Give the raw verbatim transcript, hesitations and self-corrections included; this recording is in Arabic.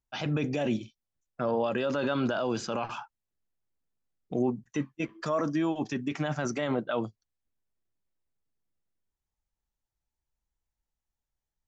بحب الجري. هو رياضة جامدة أوي صراحة، وبتديك كارديو وبتديك نفس جامد أوي.